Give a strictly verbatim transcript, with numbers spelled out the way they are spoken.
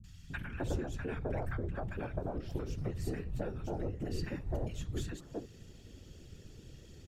La relació serà aplicable per al curs dos mil setze dos mil disset i successius.